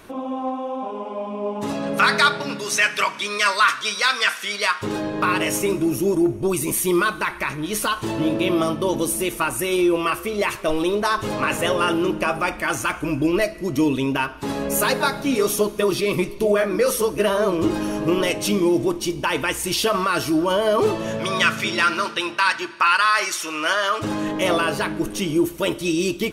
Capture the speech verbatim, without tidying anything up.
Vagabundos é droguinha, largue a minha filha. Parecendo os urubus em cima da carniça. Ninguém mandou você fazer uma filha tão linda, mas ela nunca vai casar com um boneco de Olinda. Saiba que eu sou teu genro e tu é meu sogrão. Um netinho eu vou te dar e vai se chamar João. Minha filha não tem idade para isso não. Ela já curtiu o funk e que